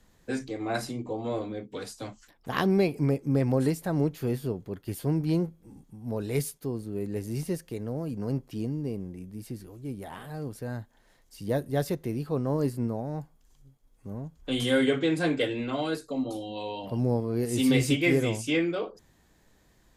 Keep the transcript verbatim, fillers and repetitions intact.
Es que más incómodo me he puesto. Ah, me, me, me molesta mucho eso, porque son bien molestos, güey. Les dices que no y no entienden. Y dices, oye, ya, o sea, si ya, ya se te dijo no, es no, ¿no? Y yo, yo pienso en que el no es como, Como, eh, si me sí, sí sigues quiero. diciendo,